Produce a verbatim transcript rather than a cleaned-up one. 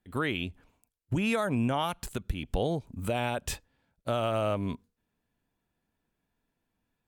agree. We are not the people that um,